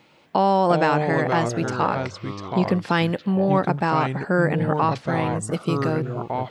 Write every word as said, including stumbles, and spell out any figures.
all about all her about as we her talk. As we talk. You can find more can about find her and her offerings if you go